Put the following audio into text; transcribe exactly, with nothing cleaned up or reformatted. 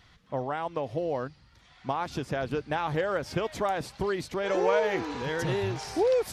around the horn. Mashis has it. Now Harris, he'll try his three straight away. There it is. Woo!